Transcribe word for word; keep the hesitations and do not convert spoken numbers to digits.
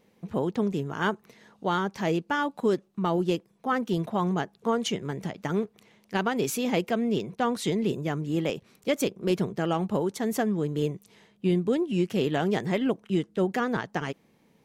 普通電話，話題包括貿易、關鍵礦物、安全問題等。阿巴尼斯喺今年當選連任以嚟，一直未同特朗普親身會面。原本預期兩人喺六月到加拿大。